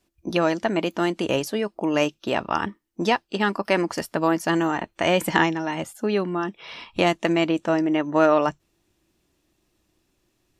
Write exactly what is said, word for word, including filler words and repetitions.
joilta meditointi ei suju kuin leikkiä vaan. Ja ihan kokemuksesta voin sanoa, että ei se aina lähde sujumaan ja että meditoiminen voi olla